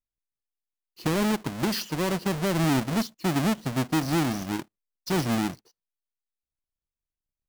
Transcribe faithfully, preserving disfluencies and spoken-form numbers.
Kra n uqeddic tɣuṛ-ak aḍar n yidles d tudlut di Tizi Uzzu, d tajmilt.